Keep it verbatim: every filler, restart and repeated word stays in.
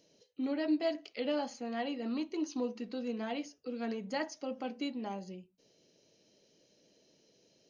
Nuremberg era l'escenari de mítings multitudinaris organitzats pel partit nazi.